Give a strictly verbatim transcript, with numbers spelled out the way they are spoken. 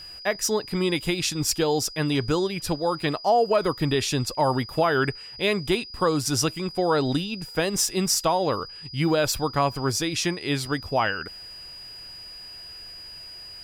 Excellent communication skills and the ability to work in all weather conditions are required, and GatePros is looking for a lead fence installer. U S work authorization is required.